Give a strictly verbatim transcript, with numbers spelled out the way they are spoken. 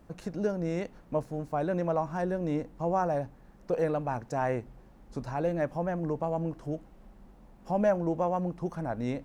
คิดเรื่องนี้มาฟูมไฟเรื่องนี้มาร้องไห้เรื่องนี้เพราะว่าอะไรตัวเองลำบากใจสุดท้ายเลยไงพ่อแม่มึงรู้ป่ะว่ามึงทุกข์พ่อแม่มึงรู้ป่ะว่ามึงทุกข์ขนาดนี้